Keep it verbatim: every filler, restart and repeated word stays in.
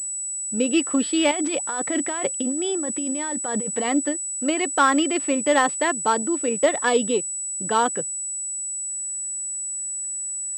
मिगी खुशी ऐ जे आखरकार इन्नी मती निहालपा दे परैंत्त मेरे पानी दे फिल्टर आस्तै बाद्धू फिल्टर आई गे। गाह्क